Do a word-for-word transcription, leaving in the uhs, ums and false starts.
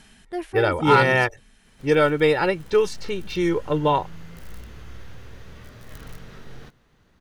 They're friends. You know, yeah. And, you know what I mean? And it does teach you a lot.